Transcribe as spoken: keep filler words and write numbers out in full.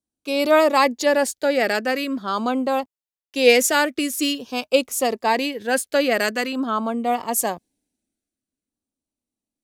केरळ राज्य रस्तो येरादारी म्हामंडळ केएसआरटीसी हें एक सरकारी रस्तो येरादारी म्हामंडळ आसा.